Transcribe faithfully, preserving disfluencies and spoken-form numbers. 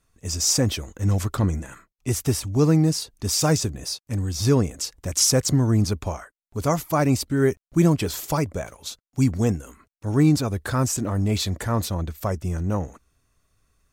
is essential in overcoming them. It's this willingness, decisiveness, and resilience that sets Marines apart. With our fighting spirit, we don't just fight battles, we win them. Marines are the constant our nation counts on to fight the unknown.